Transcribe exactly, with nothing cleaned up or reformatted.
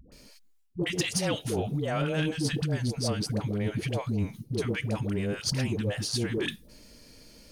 It, it's helpful, yeah, and it depends on the size of the company. If you're talking to a big company, that's kind of necessary, but